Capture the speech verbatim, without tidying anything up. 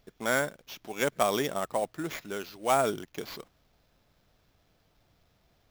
Maintenant, je pourrais parler encore plus le joual que ça.